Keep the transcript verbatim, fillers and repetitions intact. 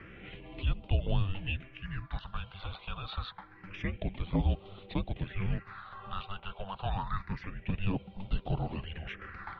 ciento nueve mil quinientos veintiséis chineses se han contagiado, se han contagiado desde que comenzó la alerta sanitaria de coronavirus.